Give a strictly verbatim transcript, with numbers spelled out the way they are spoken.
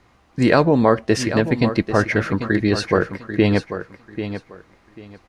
The album marked a significant departure from previous work, being a